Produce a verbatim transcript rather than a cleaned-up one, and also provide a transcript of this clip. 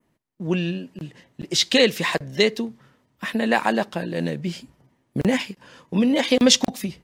والإشكال في حد ذاته احنا لا علاقة لنا به من ناحية، ومن ناحية مشكوك فيه.